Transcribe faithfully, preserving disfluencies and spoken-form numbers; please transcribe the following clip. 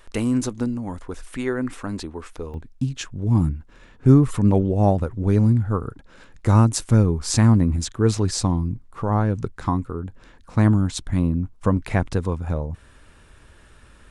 Danes of the north with fear and frenzy were filled, each one who from the wall that wailing heard, God's foe sounding his grisly song, cry of the conquered, clamorous pain from captive of hell.